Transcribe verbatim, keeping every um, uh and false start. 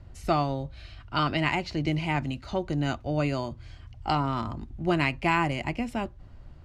So, um, and I actually didn't have any coconut oil um, when I got it. I guess I